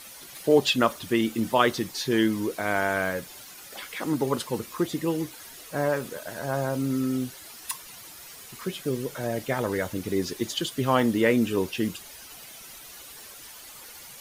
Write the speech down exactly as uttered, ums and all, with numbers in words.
fortunate enough to be invited to, uh, I can't remember what it's called, the Critical, uh, um, the Critical uh, Gallery, I think it is. It's just behind the Angel Tube